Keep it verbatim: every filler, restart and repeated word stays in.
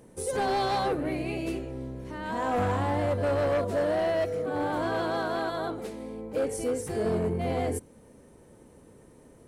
story, how I've overcome. It's His goodness.